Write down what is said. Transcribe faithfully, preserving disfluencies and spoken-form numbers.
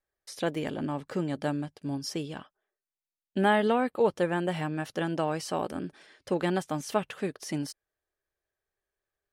östra delen av kungadömet Moncia. När Lark återvände hem efter en dag i sadeln tog han nästan svartsjukt sin